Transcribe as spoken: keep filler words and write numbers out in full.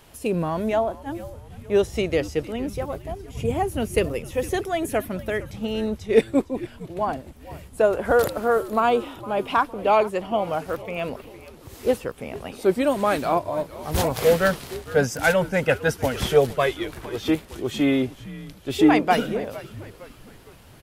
See mom yell at them. You'll see their siblings yell at them. She has no siblings. Her siblings are from thirteen to one. So her, her, my, my pack of dogs at home are her family. Is her family. So if you don't mind, I'll, I'll, I want to hold her because I don't think at this point she'll bite you. Will she? Will she? Does she? She might bite you.